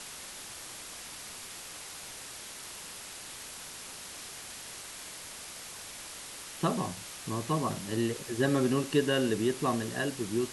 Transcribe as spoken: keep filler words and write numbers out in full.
طبعا، ما طبعا اللي زي ما بنقول كده اللي بيطلع من القلب بيوصل